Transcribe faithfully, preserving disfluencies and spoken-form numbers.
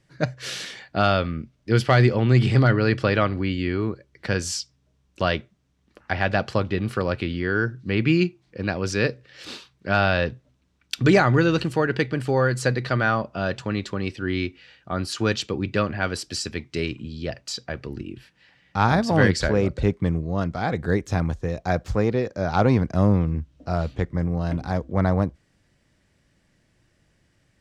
um, it was probably the only game I really played on Wii U because like I had that plugged in for like a year maybe, and that was it. Uh, but yeah, I'm really looking forward to Pikmin four. It's said to come out uh, twenty twenty-three on Switch, but we don't have a specific date yet, I believe. I've so only played Pikmin one, but I had a great time with it. I played it. Uh, I don't even own uh, Pikmin one. I when I went